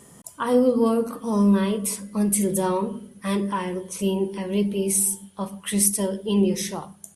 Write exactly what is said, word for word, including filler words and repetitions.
I will work all night until dawn, and I'll clean every piece of crystal in your shop.